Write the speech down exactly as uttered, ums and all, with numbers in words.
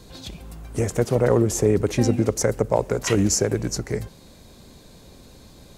Is she? Yes, that's what I always say, but she's a bit upset about that, so you said it, it's okay.